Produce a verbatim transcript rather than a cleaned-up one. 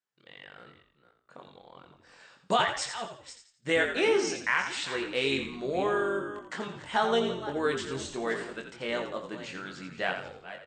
Man, come on. But there is actually a more compelling origin story for the tale of the Jersey Devil.